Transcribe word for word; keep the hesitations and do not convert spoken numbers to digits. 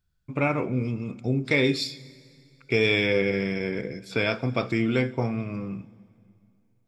Comprar un, un case que sea compatible con,